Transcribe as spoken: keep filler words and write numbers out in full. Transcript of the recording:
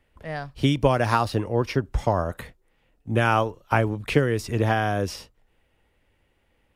Yeah. He bought a house in Orchard Park. Now, I'm curious, it has